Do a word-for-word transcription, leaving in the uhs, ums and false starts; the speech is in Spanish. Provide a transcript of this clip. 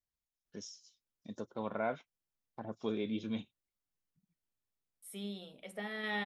Pues me toca ahorrar para poder irme. Sí, está,